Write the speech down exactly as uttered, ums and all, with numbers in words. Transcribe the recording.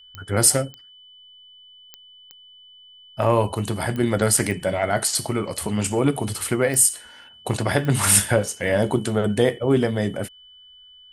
مدرسة. اه كنت بحب المدرسة جدا على عكس كل الأطفال، مش بقولك كنت طفل بائس. كنت بحب المدرسة يعني. أنا كنت بتضايق قوي لما يبقى